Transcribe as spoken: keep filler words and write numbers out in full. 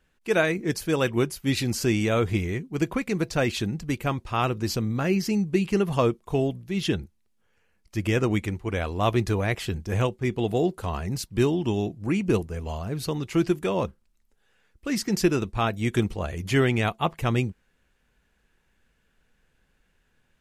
G'day, it's Phil Edwards, Vision C E O here, with a quick invitation to become part of this amazing beacon of hope called Vision. Together we can put our love into action to help people of all kinds build or rebuild their lives on the truth of God. Please consider the part you can play during our upcoming